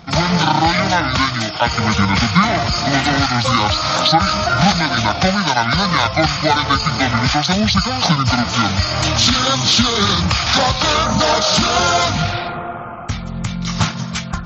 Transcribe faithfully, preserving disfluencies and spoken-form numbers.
Buen rollo navideño. Aquí me tienes, tío, como todos los días. Soy Ruth Medina, comida navideña con cuarenta y cinco minutos de música sin interrupción. cien, cien, cadena cien.